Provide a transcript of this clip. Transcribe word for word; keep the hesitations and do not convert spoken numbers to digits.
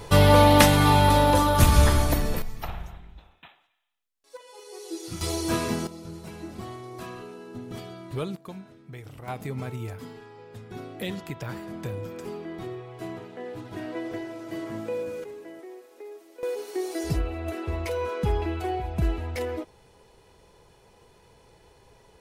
Welkom bij Radio Maria. Elke dag telt.